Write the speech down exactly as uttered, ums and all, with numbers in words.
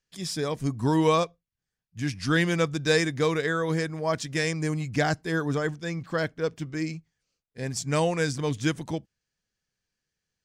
yourself who grew up just dreaming of the day to go to Arrowhead and watch a game. Then when you got there, it was everything cracked up to be, and it's known as the most difficult